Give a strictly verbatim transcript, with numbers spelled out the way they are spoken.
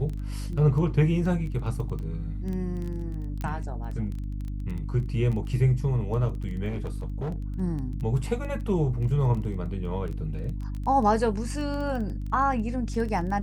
나는 그걸 되게 인상 깊게 봤었거든. 음 맞아 맞아. 음, 음, 그 뒤에 뭐 기생충은 워낙 또 유명해졌었고, 음. 뭐 최근에 또 봉준호 감독이 만든 영화가 있던데. 어 맞아 무슨 아 이름 기억이 안 나.